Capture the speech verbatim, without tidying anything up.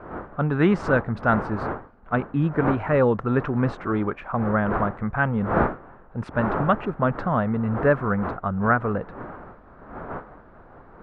Under these circumstances, I eagerly hailed the little mystery which hung around my companion, and spent much of my time in endeavouring to unravel it.